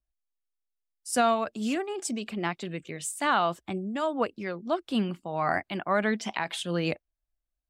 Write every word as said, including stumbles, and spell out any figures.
So you need to be connected with yourself and know what you're looking for in order to actually